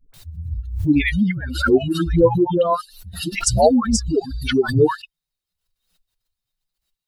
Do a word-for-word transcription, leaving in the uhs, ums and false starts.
If you have shoulders to hold on, it's always important to reward.